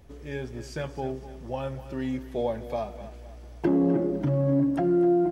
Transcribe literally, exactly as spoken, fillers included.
Is the simple one, three, four, and five.